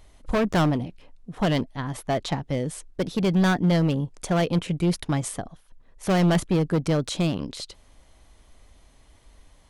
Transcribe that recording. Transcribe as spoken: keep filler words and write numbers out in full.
Poor Dominic, what an ass that chap is, but he did not know me till I introduced myself, so I must be a good deal changed.